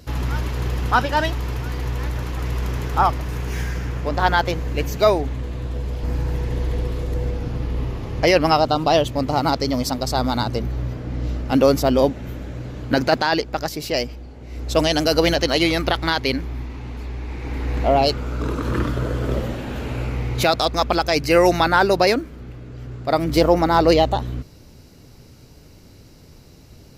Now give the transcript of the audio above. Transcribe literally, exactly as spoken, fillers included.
Mapi kami. Ah, puntahan natin. Let's go. Ayun mga katambayers, puntahan natin yung isang kasama natin. Andoon sa loob. Nagtatali pa kasi siya eh. So ngayon ang gagawin natin, ayun yung truck natin. Alright. Shoutout nga pala kay Jerome Manalo ba yun? Parang Jerome Manalo yata.